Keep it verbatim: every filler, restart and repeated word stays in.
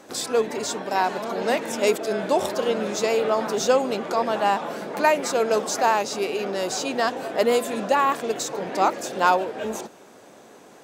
Gesloten is op Brabant Connect, heeft een dochter in Nieuw-Zeeland, een zoon in Canada, kleinzoon loopt stage in China en heeft nu dagelijks contact. Nou, hoeft